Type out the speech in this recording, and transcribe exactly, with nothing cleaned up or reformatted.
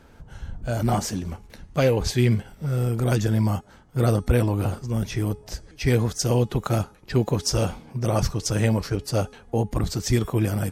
naseljima. Pa evo svim građanima grada Preloga, znači od Čehovca, Otoka, Čukovca, Draskovca, Hemoševca, Oprovca, Cirkovljana i